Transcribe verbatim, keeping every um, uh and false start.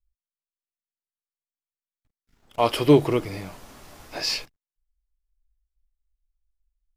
아, 저도 그러긴 해요. 사실.